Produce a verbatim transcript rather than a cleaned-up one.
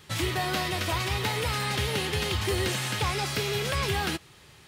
希望の鐘が鳴り響く悲しみ迷う